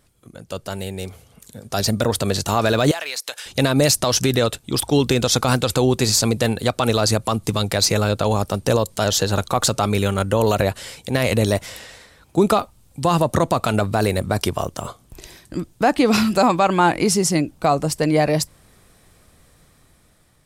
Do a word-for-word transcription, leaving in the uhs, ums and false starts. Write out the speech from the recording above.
tota niin, niin, tai sen perustamisesta haaveileva järjestö. Ja nämä mestausvideot, just kuultiin tuossa kahdentoista uutisissa, miten japanilaisia panttivankeja siellä on, jota uhataan telottaa, jos ei saada kaksisataa miljoonaa dollaria ja näin edelleen. Kuinka vahva propagandan väline väkivalta on? Väkivalta on varmaan ISISin kaltaisten järjestöjen